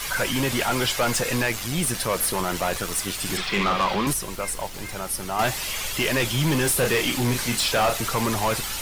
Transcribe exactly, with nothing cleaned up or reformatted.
Ukraine, die angespannte Energiesituation, ein weiteres wichtiges Thema bei uns und das auch international. Die Energieminister der E U-Mitgliedstaaten kommen heute